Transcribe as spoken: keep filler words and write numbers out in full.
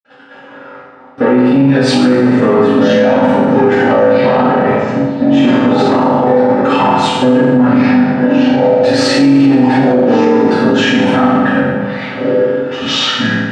Breaking a spring froze way off a bush hard by, she resolved, cost what it might, to seek into the world till she found him. To seek